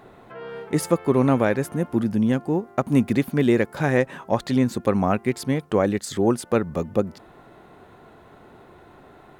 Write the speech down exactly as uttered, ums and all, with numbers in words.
इस वक्त corona virus ने पूरी दुनिया को अपनी गिरफ्त में ले रखा है। ऑस्ट्रेलियन सुपरमार्केट्स में टॉयलेट्स रोल्स पर बग-बग